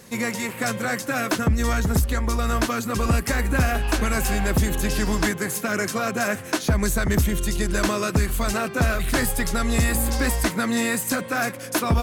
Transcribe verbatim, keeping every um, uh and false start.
Никаких контрактов, нам не важно с кем было, нам важно было когда. Мы росли на фифтике в убитых старых ладах. Ща мы сами фифтики для молодых фанатов. Крестик на мне есть, пестик на мне есть, а так слова